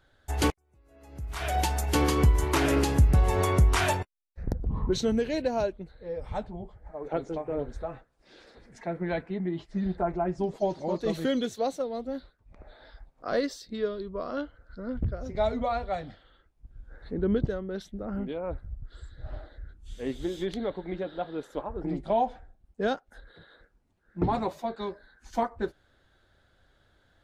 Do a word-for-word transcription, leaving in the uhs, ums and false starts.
Willst du noch eine Rede halten? Äh, Handtuch. Kannst du da. Ist da. Das kannst du mir gleich geben, ich ziehe mich da gleich sofort raus. Ich filme das Wasser, warte. Eis hier überall. Ja, egal, überall rein. In der Mitte am besten da. Ja. Ich will, will nicht mal gucken, nicht dass das zu hart ist. Nicht drauf? Ja. Motherfucker, fuck the